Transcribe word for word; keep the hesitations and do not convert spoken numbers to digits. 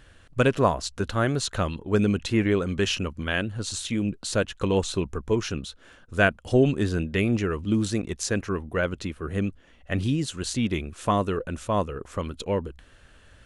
But at last the time has come when the material ambition of man has assumed such colossal proportions that home is in danger of losing its center of gravity for him, and he is receding farther and farther from its orbit.